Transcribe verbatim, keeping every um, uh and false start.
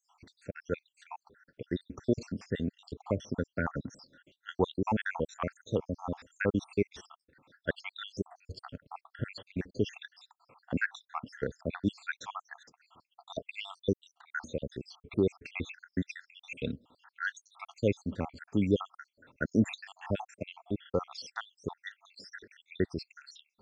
The important thing is to question the balance. What one house has to put themselves very serious, a change to the personal efficient, and acupuncturist, and these psychologists, are taking themselves to purification and rejuvenation, and taking time to be young, and interested in health and also strength of resistance.